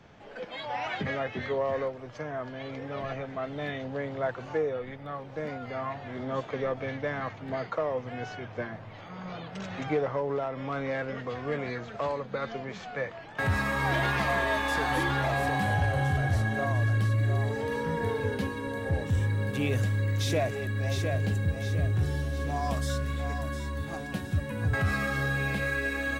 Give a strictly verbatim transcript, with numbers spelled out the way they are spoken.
I like to go all over the town, man. You know, I hear my name ring like a bell, you know, ding dong, you know, because y'all been down for my cause in this here thing. You get a whole lot of money out of it, but really it's all about the respect. Yeah, check, check, check.